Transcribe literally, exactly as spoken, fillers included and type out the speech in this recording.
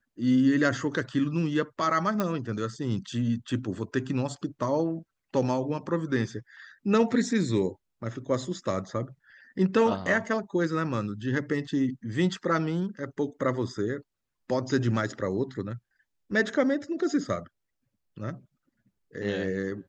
E ele achou que aquilo não ia parar mais não, entendeu? Assim, ti- tipo, vou ter que ir no hospital tomar alguma providência. Não precisou, mas ficou assustado, sabe? Então, é Aham. aquela coisa, né, mano? De repente, vinte para mim é pouco para você, pode ser demais para outro, né? Medicamento nunca se sabe, né? É.